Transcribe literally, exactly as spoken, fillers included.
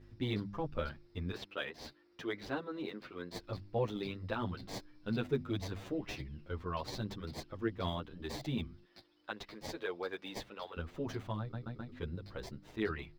being proper, in this place, to examine the influence of bodily endowments and of the goods of fortune over our sentiments of regard and esteem, and to consider whether these phenomena fortify the present theory.